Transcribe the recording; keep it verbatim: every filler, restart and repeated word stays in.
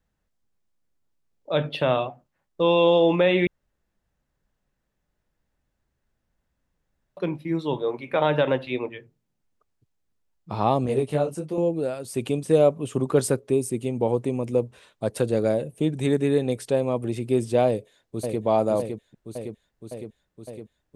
अच्छा, तो मैं कंफ्यूज हो गया हूँ कि कहाँ जाना चाहिए मुझे। हाँ, मेरे ख्याल से तो अ, सिक्किम से आप शुरू कर सकते हैं। सिक्किम बहुत ही मतलब अच्छा जगह है। फिर धीरे धीरे नेक्स्ट टाइम आप ऋषिकेश जाए, उसके बाद आप उसके उसके उसके उसके